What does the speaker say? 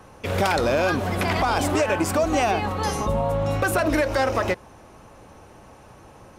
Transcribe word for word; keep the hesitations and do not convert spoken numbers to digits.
Kalem, pasti ada diskonnya. Pesan GrabCar pakai